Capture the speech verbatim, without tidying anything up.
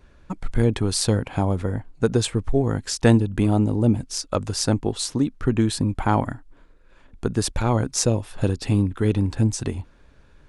Not prepared to assert, however, that this rapport extended beyond the limits of the simple sleep-producing power, but this power itself had attained great intensity.